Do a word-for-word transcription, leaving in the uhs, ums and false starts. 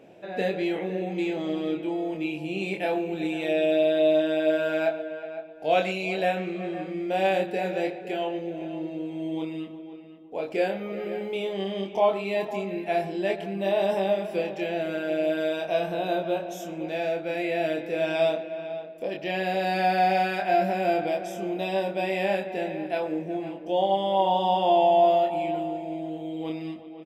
اتبعوا من دونه أولياء قليلا ما تذكرون وكم من قرية أهلكناها فجاءها بأسنا بياتا فجاءها بأسنا بياتا أو هم قائلون